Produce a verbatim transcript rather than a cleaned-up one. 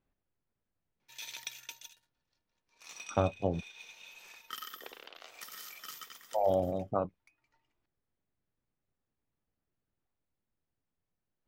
ครับผมอ๋อครับ